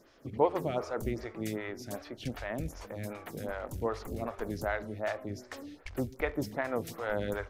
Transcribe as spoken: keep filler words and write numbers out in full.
both of us are basically science fiction fans, and uh, of course one of the desires we have is to get this kind of uh,